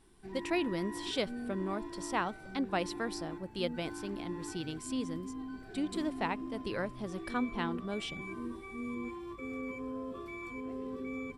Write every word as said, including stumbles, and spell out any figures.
The trade winds shift from north to south and vice versa with the advancing and receding seasons due to the fact that the Earth has a compound motion.